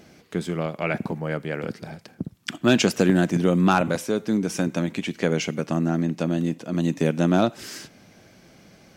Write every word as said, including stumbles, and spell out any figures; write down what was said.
közül a, a legkomolyabb jelölt lehet. Manchester Unitedről már beszéltünk, de szerintem egy kicsit kevesebbet annál, mint amennyit, amennyit érdemel.